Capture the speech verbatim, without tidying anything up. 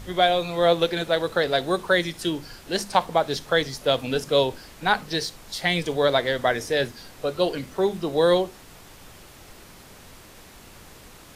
Everybody else in the world looking at us like we're crazy. Like, we're crazy too. Let's talk about this crazy stuff, and let's go not just change the world like everybody says, but go improve the world